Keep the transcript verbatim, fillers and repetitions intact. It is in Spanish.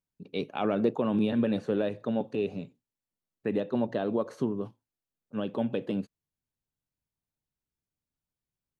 Eh, hablar de economía en Venezuela es como que sería como que algo absurdo. No hay competencia.